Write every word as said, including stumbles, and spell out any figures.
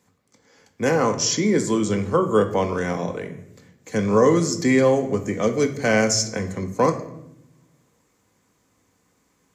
Now she is losing her grip on reality. Can Rose deal with the ugly past and confront